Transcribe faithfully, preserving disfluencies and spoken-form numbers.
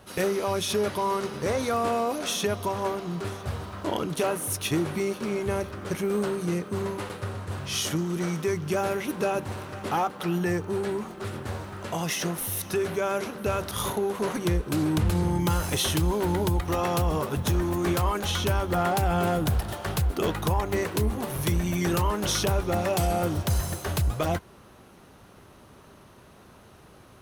ای عاشقان ای عاشقان، آن کس که بیند روی او شوریده گردد عقل او، آشفته گردد خوی او. معشوق را جویان شود، دکان او ویران شود.